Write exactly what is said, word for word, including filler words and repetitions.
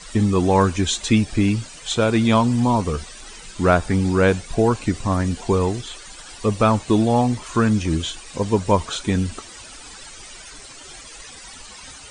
In the largest teepee sat a young mother, wrapping red porcupine quills about the long fringes of a buckskin